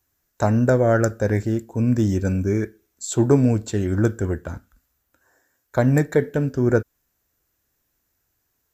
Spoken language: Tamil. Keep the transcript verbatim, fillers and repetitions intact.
தண்டவாளத்தருகே குந்தியிருந்து சுடுமூச்சை இழுத்து விட்டான். கண்ணுக்கெட்டும் தூர